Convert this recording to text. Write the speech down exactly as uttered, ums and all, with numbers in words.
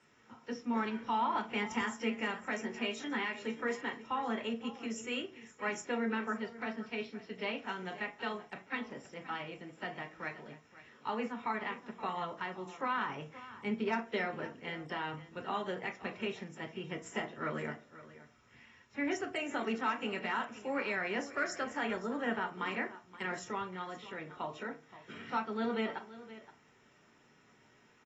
This morning, Paul, a fantastic uh, presentation. I actually first met Paul at A P Q C, where I still remember his presentation to date on the Bechdel Apprentice, if I even said that correctly. Always a hard act to follow. I will try and be up there with and uh, with all the expectations that he had set earlier. So here's the things I'll be talking about, four areas. First, I'll tell you a little bit about MITRE and our strong knowledge sharing culture. Talk a little bit